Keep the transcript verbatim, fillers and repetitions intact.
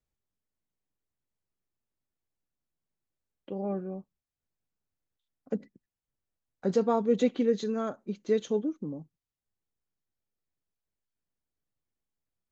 Doğru. A- Acaba böcek ilacına ihtiyaç olur mu?